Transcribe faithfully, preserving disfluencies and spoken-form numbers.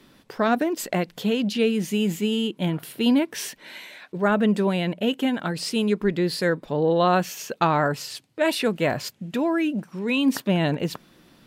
Province at K J Z Z in Phoenix. Robin Doyen Aiken, our senior producer, plus our special guest, Dory Greenspan, is